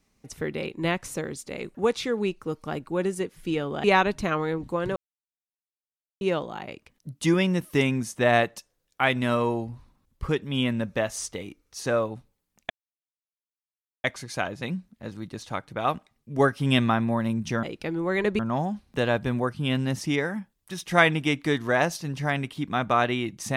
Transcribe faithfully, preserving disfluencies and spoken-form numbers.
for date next Thursday. What's your week look like? What does it feel like? Be out of town. We're going to feel like doing the things that I know put me in the best state. So exercising, as we just talked about, working in my morning journal. I mean, we're going to be journal that I've been working in this year. Just trying to get good rest and trying to keep my body